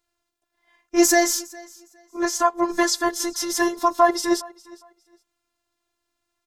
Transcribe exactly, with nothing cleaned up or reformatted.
He says, let's start from verse five, six, he says, for five, he says,